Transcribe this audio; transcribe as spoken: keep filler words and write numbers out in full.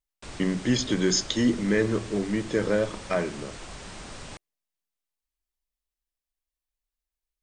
Une piste de ski mène au Mutterer Alm.